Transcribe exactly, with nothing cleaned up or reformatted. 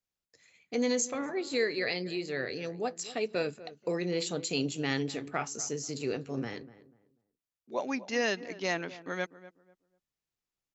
And then as far as your, your end user, you know, what type of organizational change management processes did you implement? What we did, again, if remember,